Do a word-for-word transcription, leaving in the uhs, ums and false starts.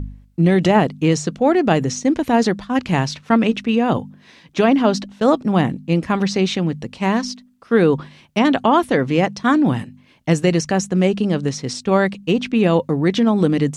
Nerdette is supported by the Sympathizer podcast from H B O. Join host Philip Nguyen in conversation with the cast, crew, and author Viet Thanh Nguyen as they discuss the making of this historic H B O original limited